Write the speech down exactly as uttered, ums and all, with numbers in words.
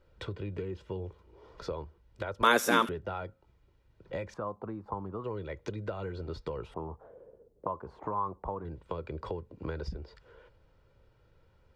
two, three days full. So that's my secret, dog. X L three told me those are only like three dollars in the stores for fucking strong, potent, fucking cold medicines.